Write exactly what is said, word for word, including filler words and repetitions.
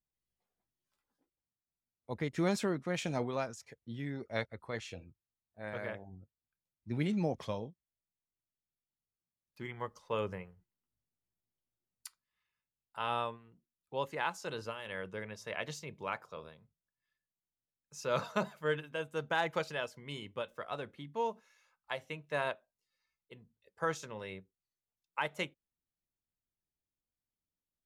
Okay, to answer your question, I will ask you a, a question. Uh, okay. Do we need more clothes? Do we need more clothing? Um, well, if you ask the designer, they're going to say, I just need black clothing. So for that's a bad question to ask me. But for other people, I think that in, personally, I take